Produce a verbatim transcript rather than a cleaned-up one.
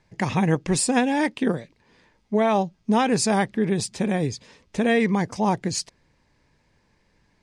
one hundred percent accurate. Well, not as accurate as today's. Today, my clock is